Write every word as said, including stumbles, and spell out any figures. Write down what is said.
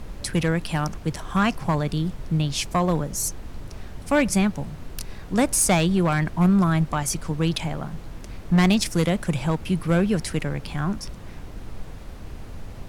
Twitter account with high-quality niche followers. For example, let's say you are an online bicycle retailer. Manage Flitter could help you grow your Twitter account